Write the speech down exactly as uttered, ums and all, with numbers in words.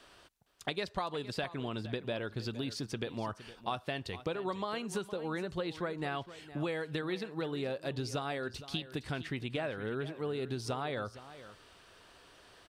I guess probably the second one is a bit better because at least it's a bit more authentic. But it reminds us that we're in a place right now where there isn't really a, a desire to keep the country together. There isn't really a desire